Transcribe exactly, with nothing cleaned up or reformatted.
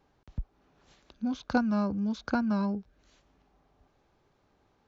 муз канал муз канал